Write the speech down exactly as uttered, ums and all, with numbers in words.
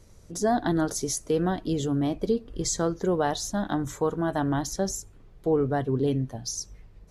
S'utilitza en el sistema isomètric i sol trobar-se en forma de masses pulverulentes.